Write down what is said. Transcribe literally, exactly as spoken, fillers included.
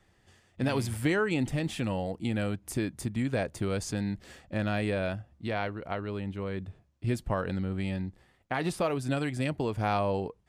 And that was very intentional, you know, to to do that to us. And and I, uh, yeah, I, re- I really enjoyed his part in the movie. And I just thought it was another example of how